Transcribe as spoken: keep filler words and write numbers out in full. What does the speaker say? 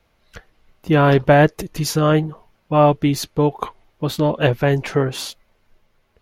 The iBet design, while bespoke, was not adventurous.